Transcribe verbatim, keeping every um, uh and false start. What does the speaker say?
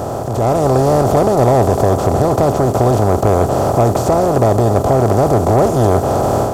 Johnny and Leanne Fleming and all the folks from Hill Country Collision Repair are excited about being a part of another great year